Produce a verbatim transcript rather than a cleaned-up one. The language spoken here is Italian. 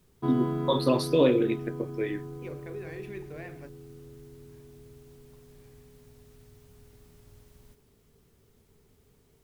Non sono storie quelle che ti racconto io. Io ho capito, ma io ci metto enfasi.